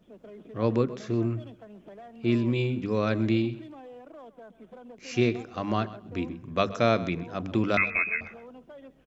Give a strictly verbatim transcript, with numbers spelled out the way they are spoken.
Robert Soon, Hilmi Johandi, Sheikh Ahmad bin Bakar bin Abdullah